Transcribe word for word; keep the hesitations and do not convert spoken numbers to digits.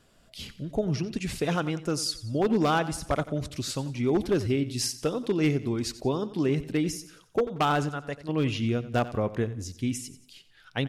um conjunto de ferramentas modulares para a construção de outras redes, tanto Layer dois quanto Layer três, com base na tecnologia da própria Z K Sync. A